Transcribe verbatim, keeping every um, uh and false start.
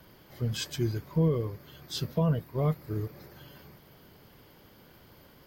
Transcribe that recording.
Reference to the Coro symphonic rock group